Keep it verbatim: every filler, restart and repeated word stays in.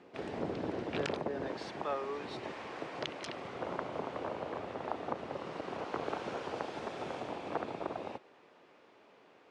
that have been exposed.